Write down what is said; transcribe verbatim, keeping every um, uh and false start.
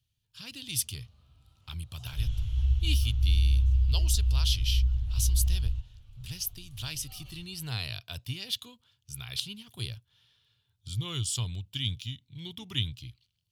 Хайде, Лиске. Ами падарят? Ихи ти, много се плашиш. Аз съм с тебе. двеста и двайсет хитрини зная. А ти, Ешко, знаеш ли някоя? Зная само тринки, но добринки.